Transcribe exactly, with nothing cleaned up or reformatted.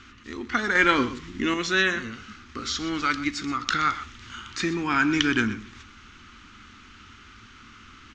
It was payday though. You know what I'm saying? Yeah. But as soon as I get to my car, tell me why a nigga done it.